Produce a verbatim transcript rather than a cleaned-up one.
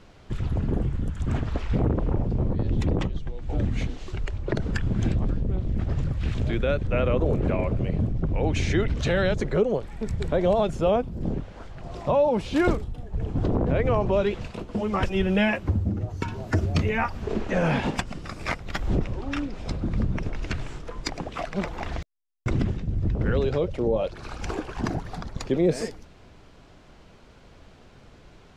Oh shit. Dude, that, that other one dogged me. Oh shoot, Terry, that's a good one. Hang on, son. Oh shoot. Hang on, buddy. We might need a net. Yeah. Yeah. Barely hooked or what? Give me a...